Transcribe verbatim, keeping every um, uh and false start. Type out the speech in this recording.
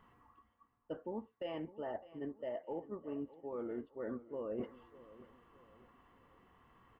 The full span flaps meant that over-wing spoilers were employed.